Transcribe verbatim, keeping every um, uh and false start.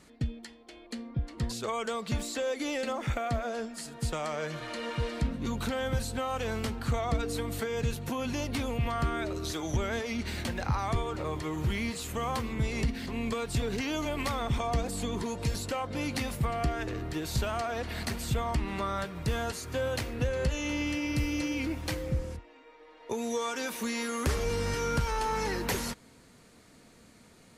So don't keep saying our hands are tied. You claim it's not in the cards, and fate is pulling you miles away and out of reach from me. But you're here in my heart, so who can stop me if I decide that you're my destiny? What if we rewrite the